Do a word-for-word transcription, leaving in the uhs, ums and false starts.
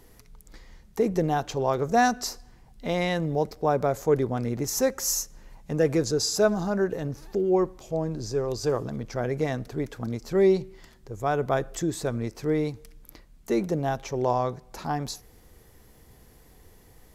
Take the natural log of that and multiply by forty-one eighty-six, and that gives us seven hundred four point zero zero. Let me try it again. three hundred twenty-three divided by two hundred seventy-three. Take the natural log times